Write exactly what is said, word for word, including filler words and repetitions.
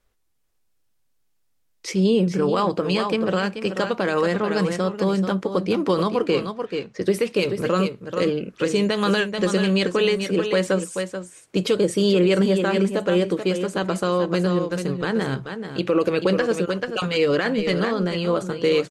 Sí, pero wow, tu amiga que en verdad, qué capa para haber organizado todo en tan poco tiempo, ¿no? Porque si tú dices que, perdón, el, recién te han mandado la invitación el miércoles y después has dicho que sí, y el viernes ya estabas lista para ir a tu fiesta, se ha pasado menos de una semana. Y por lo que me cuentas, hace cuenta está medio grande, ¿no? Donde han ido bastante